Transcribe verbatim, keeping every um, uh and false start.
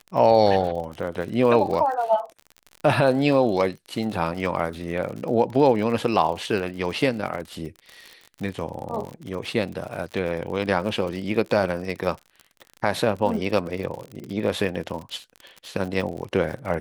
哦，对对，因为这么我快了吗？呃，因为我经常用耳机，我不过我用的是老式的有线的耳机，那种嗯有线的。呃，对，我有两个手机，一个带了那个 i p h o n e 一嗯个没有，一个是那种三点五对耳